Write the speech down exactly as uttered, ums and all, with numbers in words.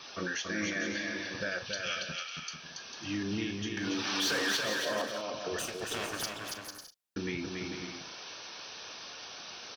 understand that uh, you need to set yourself up for success. To me,